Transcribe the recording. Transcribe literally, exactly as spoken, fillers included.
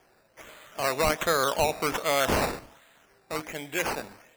Our writer offers us a condition